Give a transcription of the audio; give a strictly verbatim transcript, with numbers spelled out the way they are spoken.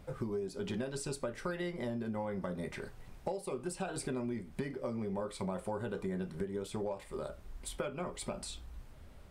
who is a geneticist by training and annoying by nature. Also, this hat is going to leave big ugly marks on my forehead at the end of the video, so watch for that. Spared no expense.